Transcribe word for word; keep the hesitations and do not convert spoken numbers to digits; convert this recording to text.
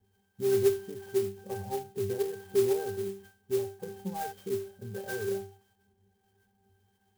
University schools are home to various sororities who have personalized shapes in the area.